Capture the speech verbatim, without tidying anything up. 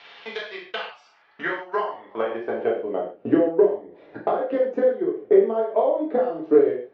that it does. You're wrong, ladies and gentlemen. You're wrong. I can tell you, in my own country,